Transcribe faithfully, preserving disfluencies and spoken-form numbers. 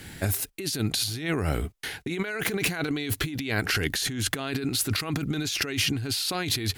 death isn't zero. The American Academy of Pediatrics, whose guidance the Trump administration has cited,